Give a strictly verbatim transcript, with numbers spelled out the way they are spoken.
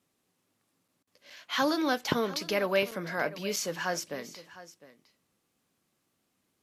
Helen left home to get away from her abusive husband.